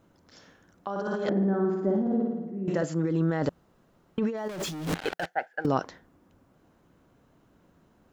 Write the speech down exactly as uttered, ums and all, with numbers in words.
Although they announce that having a degree doesn't really matter, in reality, it affects a lot.